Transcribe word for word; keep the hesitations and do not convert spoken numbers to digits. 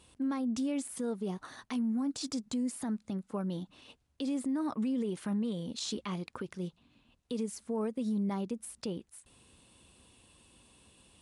My dear Sylvia, I want you to do something for me. It is not really for me, she added quickly. It is for the United States.